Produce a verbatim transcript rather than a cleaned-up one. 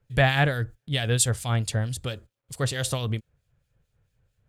bad or, yeah, those are fine terms. But of course, Aristotle would be